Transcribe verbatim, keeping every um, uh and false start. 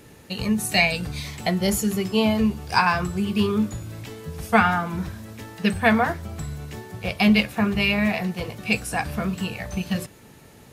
and say, and this is again um, reading from the primer. It ended from there and then it picks up from here because